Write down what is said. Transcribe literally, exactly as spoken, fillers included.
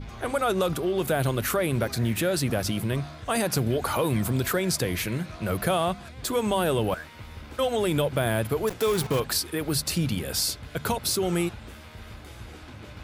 And when I lugged all of that on the train back to New Jersey that evening, I had to walk home from the train station, no car, to a mile away. Normally not bad, but with those books, it was tedious. A cop saw me